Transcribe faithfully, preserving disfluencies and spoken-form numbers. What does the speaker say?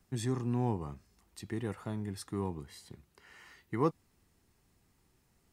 Зерново, теперь Архангельской области. И вот